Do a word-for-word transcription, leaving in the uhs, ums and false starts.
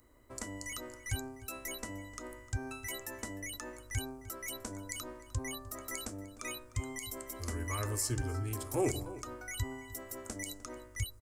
The revival seems to need... Oh!